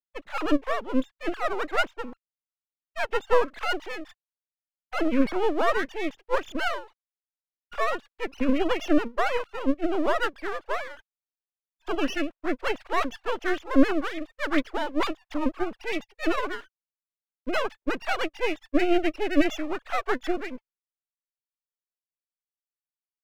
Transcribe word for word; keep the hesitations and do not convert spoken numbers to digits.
common problems and how to address them. Episode content: unusual water taste or smell. Cause: accumulation of biofilm in the water purifier. Solution: replace clogged filters or membranes every twelve months to improve taste and odor. Note: metallic taste may indicate an issue with copper tubing.